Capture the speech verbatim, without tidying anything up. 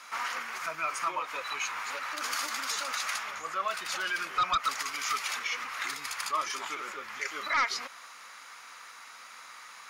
Камера автомата точно. Вот давайте чвелиным томатом кругляшочек еще. Да, это страшно.